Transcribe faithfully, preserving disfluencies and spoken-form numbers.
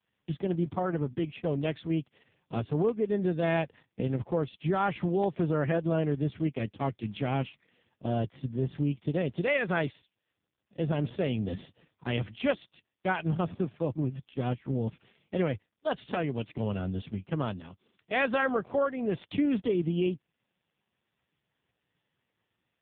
He's going to be part of a big show next week. Uh, so we'll get into that. And, of course, Josh Wolf is our headliner this week. I talked to Josh uh, to this week today. Today, as, I, as I'm saying this, I have just gotten off the phone with Josh Wolf. Anyway, let's tell you what's going on this week. Come on now. As I'm recording this Tuesday, the eighth,